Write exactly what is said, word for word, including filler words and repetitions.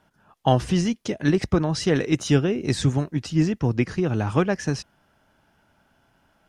En physique, l'exponentielle étirée est souvent utilisée pour décrire la relaxation.